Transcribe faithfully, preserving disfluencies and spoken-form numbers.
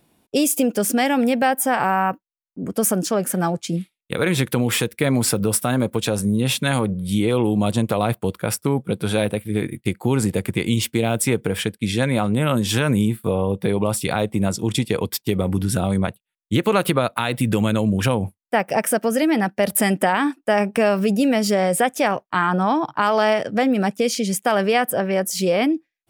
ísť týmto smerom, nebáť sa a to sa človek sa naučí. Ja verím, že k tomu všetkému sa dostaneme počas dnešného dielu Magenta Live podcastu, pretože aj také tie kurzy, také tie inšpirácie pre všetky ženy, ale nielen ženy v tej oblasti í té nás určite od teba budú zaujímať. Je podľa teba í té doménou mužov? Tak, ak sa pozrieme na percentá, tak vidíme, že zatiaľ áno, ale veľmi ma teší, že stále viac a viac žien